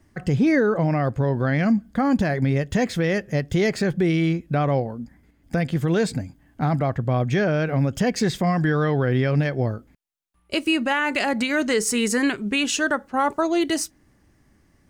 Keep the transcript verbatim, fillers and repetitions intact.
To hear on our program, contact me at texvet at t x f b dot org. Thank you for listening. I'm Doctor Bob Judd on the Texas Farm Bureau Radio Network. If you bag a deer this season, be sure to properly display